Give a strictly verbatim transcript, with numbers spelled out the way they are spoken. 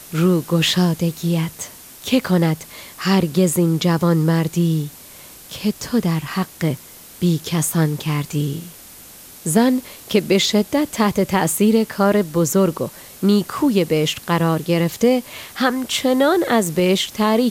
رو گشادگیت که کند هرگز این جوان مردی که تو در حق بی کسان کردی. زن که به شدت تحت تأثیر کار بزرگ و نیکوی بهشت قرار گرفته همچنان از بهشت تعریف